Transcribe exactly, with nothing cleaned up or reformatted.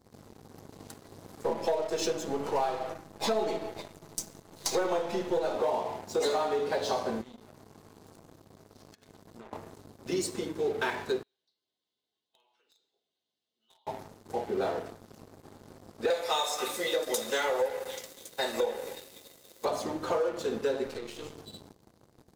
From politicians who would cry, tell me where my people have gone so that I may catch up and lead them. No. These people acted on principle, not popularity. Their paths to freedom were narrow and lonely, but through courage and dedication,